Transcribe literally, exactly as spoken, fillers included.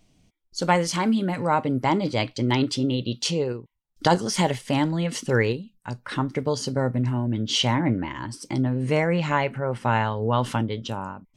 So by the time he met Robin Benedict in nineteen eighty-two, Douglas had a family of three, a comfortable suburban home in Sharon, Mass, and a very high-profile, well-funded job.